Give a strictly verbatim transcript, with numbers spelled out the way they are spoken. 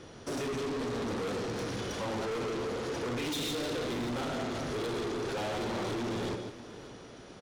പ്രതീക്ഷിക്കാൻ കഴിയുന്ന ഒരു കാര്യമാണ്.